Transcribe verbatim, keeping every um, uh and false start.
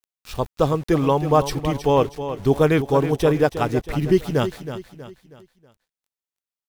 সপ্তাহান্তের লম্বা ছুটির পর দোকানের কর্মচারীরা কাজে ফিরবে কিনা।